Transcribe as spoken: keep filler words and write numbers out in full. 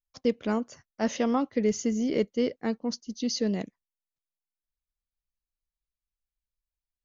porté plainte, affirmant que les saisies étaient inconstitutionnelles.